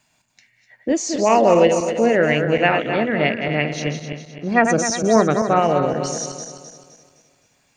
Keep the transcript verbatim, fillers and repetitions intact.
This swallow is twittering without an internet connection and has a swarm of followers.